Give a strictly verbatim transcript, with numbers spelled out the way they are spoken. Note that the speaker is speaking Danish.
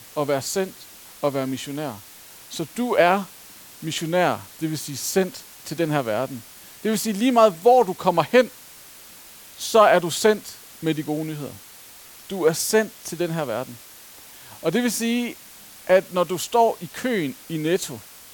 at være sendt og være missionær. Så du er missionær, det vil sige sendt til den her verden. Det vil sige lige meget hvor du kommer hen, så er du sendt med de gode nyheder. Du er sendt til den her verden. Og det vil sige, at når du står i køen i Netto,